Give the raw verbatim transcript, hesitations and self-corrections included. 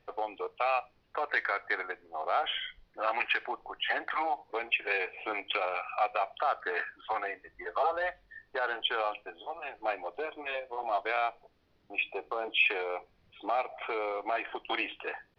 Vom dota toate cartierele din oraș. Am început cu centru, băncile sunt adaptate zonei medievale, iar în celelalte zone mai moderne vom avea niște bănci smart mai futuriste.